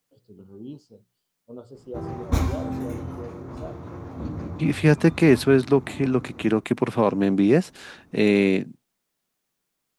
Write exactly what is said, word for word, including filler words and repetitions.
este, lo revise. O no sé si ya se lo enviaron, si ya lo puede revisar. Y fíjate que eso es lo que, lo que quiero que por favor me envíes. Eh,